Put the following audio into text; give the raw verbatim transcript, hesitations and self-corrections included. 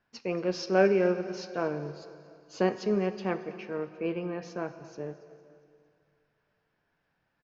his fingers slowly over the stones, sensing their temperature and feeling their surfaces.